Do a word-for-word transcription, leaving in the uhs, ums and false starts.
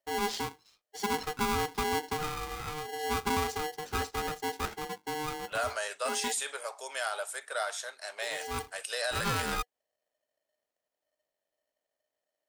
لا ما يقدرش يسيب الحكومي على فكرة عشان امان، هتلاقي قالك كده.